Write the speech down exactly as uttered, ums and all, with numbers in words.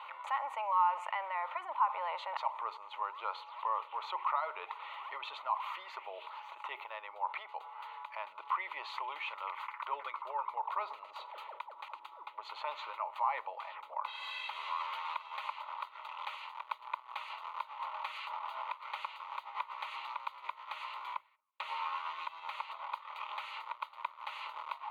sentencing laws and their prison population. Some prisons were just were, were so crowded, it was just not feasible to take in any more people. And the previous solution of building more and more prisons was essentially not viable anymore.